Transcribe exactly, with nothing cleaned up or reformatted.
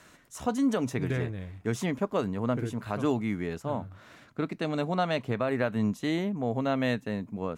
서진 정책을 이제 열심히 폈거든요. 호남 표심 그렇죠. 가져오기 위해서. 네. 그렇기 때문에 호남의 개발이라든지 뭐 호남의 이제 뭐